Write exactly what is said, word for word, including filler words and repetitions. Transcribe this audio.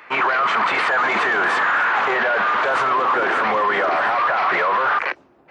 Eight rounds from T seventy-twos. It uh, doesn't look good from where we are. How copy? Over.